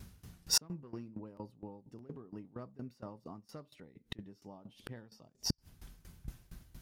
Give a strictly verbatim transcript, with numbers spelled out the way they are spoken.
Some baleen whales will deliberately rub themselves on substrate to dislodge parasites.